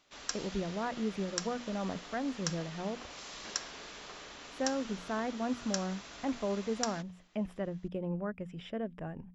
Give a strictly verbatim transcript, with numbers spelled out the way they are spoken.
It will be a lot easier to work when all my friends are here to help. So he sighed once more and folded his arms, instead of beginning work as he should have done.